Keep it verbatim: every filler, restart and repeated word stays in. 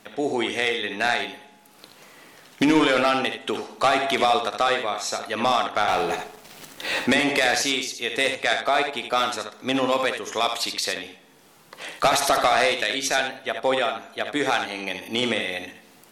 ja puhui heille näin: Minulle on annettu kaikki valta taivaassa ja maan päällä. Menkää siis ja tehkää kaikki kansat minun opetuslapsikseni. Kastakaa heitä Isän ja Pojan ja Pyhän Hengen nimeen.